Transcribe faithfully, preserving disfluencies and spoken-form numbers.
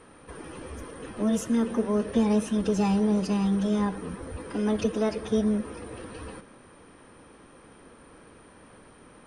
और इसमें आपको बहुत प्यारे से डिज़ाइन मिल जाएंगे। आप मल्टी कलर की